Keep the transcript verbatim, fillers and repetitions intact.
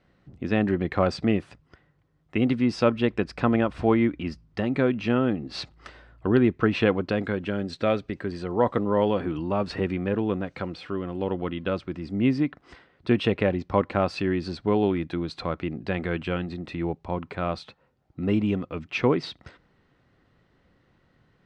Here's Andrew Mackay-Smith. The interview subject that's coming up for you is Danko Jones. I really appreciate what Danko Jones does because he's a rock and roller who loves heavy metal, and that comes through in a lot of what he does with his music. Do check out his podcast series as well. All you do is type in Danko Jones into your podcast medium of choice.